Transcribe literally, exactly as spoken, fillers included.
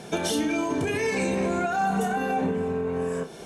Would you be